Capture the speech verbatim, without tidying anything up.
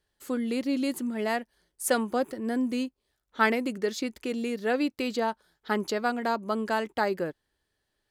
फुडली रिलीज म्हळ्यार संपथ नंदी हाणें दिग्दर्शीत केल्ली रवी तेजा हांचे वांगडा बंगाल टायगर.